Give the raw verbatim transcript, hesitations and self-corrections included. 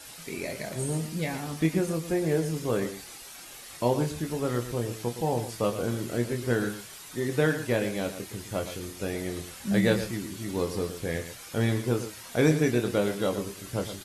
be, I guess. Mm-hmm. Yeah. Because the thing is, is like, all these people that are playing football and stuff, and I think they're they're getting at the concussion thing, and mm-hmm. I guess he, he was okay. I mean, because I think they did a better job with the concussion